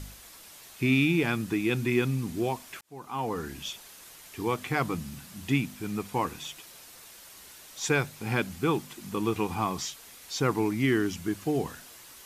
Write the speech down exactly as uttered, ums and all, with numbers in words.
He and the Indian walked for hours to a cabin deep in the forest. Seth had built the little house several years before.